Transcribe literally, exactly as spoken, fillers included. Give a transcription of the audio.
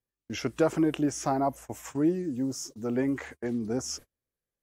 You should definitely sign up for free. Use the link in this